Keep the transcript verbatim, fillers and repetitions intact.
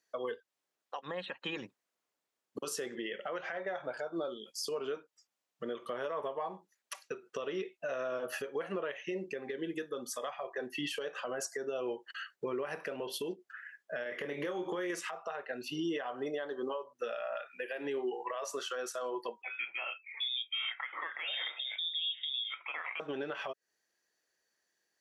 اول طب ماشي احكي لي. بص يا كبير، اول حاجه احنا خدنا السوبر جيت من القاهره. طبعا الطريق آه واحنا رايحين كان جميل جدا بصراحه، وكان فيه شويه حماس كده والواحد كان مبسوط. آه كان الجو كويس، حتى كان فيه عاملين يعني بنقعد آه نغني ورقصنا شويه سوا. وطب مننا حوالي